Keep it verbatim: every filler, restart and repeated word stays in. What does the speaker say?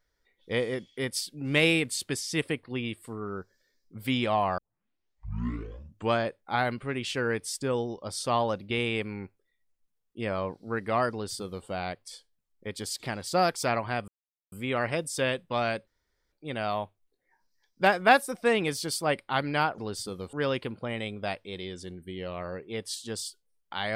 It, it it's made specifically for V R, but I'm pretty sure it's still a solid game, you know, regardless of the fact. It just kind of sucks. I don't have a V R headset, but, you know, that that's the thing. It's just like, I'm not really complaining that it is in V R. It's just, I